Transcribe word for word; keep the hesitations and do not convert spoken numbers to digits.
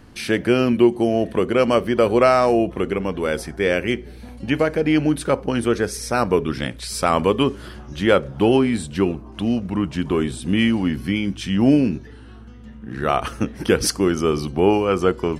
Chegando com o programa Vida Rural, o programa do S T R, de Vacaria e Muitos Capões. Hoje é sábado, gente. Sábado, dia dois de outubro de dois mil e vinte e um. Já que as coisas boas acontecem.